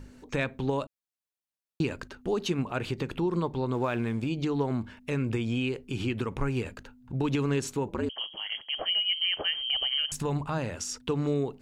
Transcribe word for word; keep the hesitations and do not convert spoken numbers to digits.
теплооб'єкт, потім архітектурно-планувальним відділом ен де і «Гідропроєкт». Будівництво при АЕС, тому